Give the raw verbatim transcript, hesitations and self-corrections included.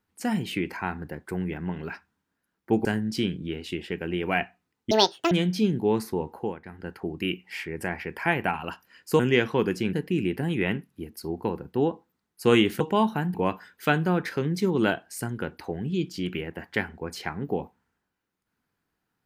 再续他们的中原梦了。不过三晋也许是个例外，因为当年晋国所扩张的土地实在是太大了，所分裂后的晋的地理单元也足够的多，所以包含国反倒成就了三个同一级别的战国强国。